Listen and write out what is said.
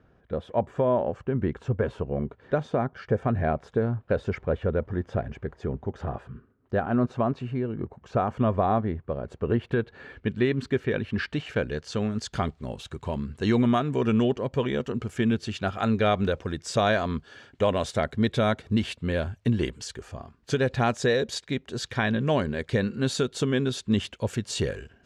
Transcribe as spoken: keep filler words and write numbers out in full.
Das Opfer auf dem Weg zur Besserung. Das sagt Stefan Herz, der Pressesprecher der Polizeiinspektion Cuxhaven. Der einundzwanzigjährige Cuxhavener war, wie bereits berichtet, mit lebensgefährlichen Stichverletzungen ins Krankenhaus gekommen. Der junge Mann wurde notoperiert und befindet sich nach Angaben der Polizei am Donnerstagmittag nicht mehr in Lebensgefahr. Zu der Tat selbst gibt es keine neuen Erkenntnisse, zumindest nicht offiziell.